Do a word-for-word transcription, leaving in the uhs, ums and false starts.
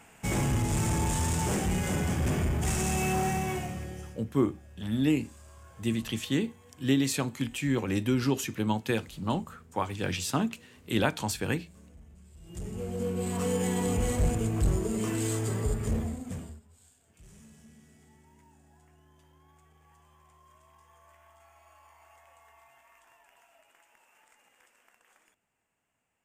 On peut les dévitrifier, les laisser en culture les deux jours supplémentaires qui manquent pour arriver à J cinq, et là transférer.